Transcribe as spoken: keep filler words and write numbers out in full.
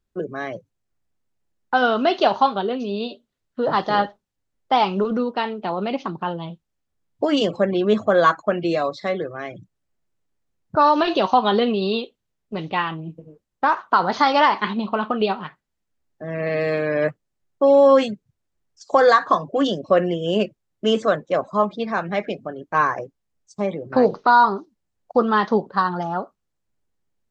หรือไม่เออไม่เกี่ยวข้องกับเรื่องนี้คือโอเคอาจจะแต่งดูดูกันแต่ว่าไม่ได้สำคัญอะไรผู้หญิงคนนี้มีคนรักคนเดียวใช่หรือไม่ก็ไม่เกี่ยวข้องกับเรื่องนี้เหมือนกันก็ตอบว่าใช่ก็ได้อ่ะมีคนละคนเดียวอ่ะเออผู้คนรักของผู้หญิงคนนี้มีส่วนเกี่ยวข้องที่ทำให้ผู้หญิงคนนี้ตายใช่หรือไม่ถูกต้องคุณมาถูกทางแล้ว